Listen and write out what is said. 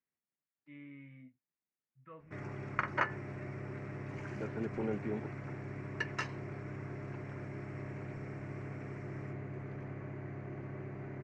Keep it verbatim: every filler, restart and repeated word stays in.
y dos minutos. Ya se le pone el tiempo.